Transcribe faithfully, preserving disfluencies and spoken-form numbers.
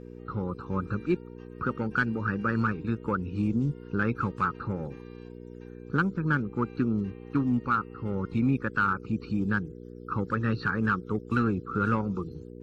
ถอถอนทำอิฐเพื่อป้องกันบ่ให้ใบไม้หรือก้อนหินไหลเข้าปากท่อหลังจากนั้นก็จึงจุ่มปากท่อที่มีกระตาทีๆนั่นเข้าไปในสายน้ำตกเลยเพื่อลองเบิ่ง